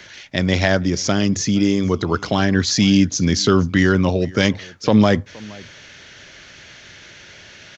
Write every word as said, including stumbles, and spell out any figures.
and they have the assigned seating with the recliner seats, and they serve beer and the whole thing. So I'm like,